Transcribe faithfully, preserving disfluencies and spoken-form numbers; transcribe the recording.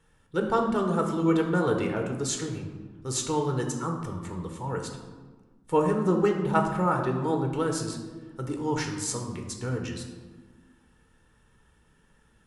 Limpang hath lured a melody out of the stream, and stolen its anthem from the forest. For him the wind hath cried in lonely places, and the ocean sung its dirges.